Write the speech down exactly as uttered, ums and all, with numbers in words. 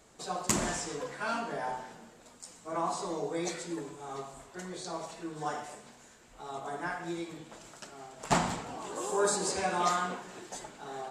Self-defense in combat, but also a way to uh, bring yourself through life uh, by not meeting uh, forces head on.